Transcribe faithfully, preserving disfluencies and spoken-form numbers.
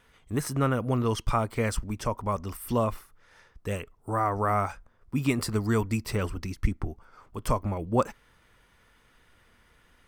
And this is none of one of those podcasts where we talk about the fluff, that rah rah. We get into the real details with these people. We're talking about what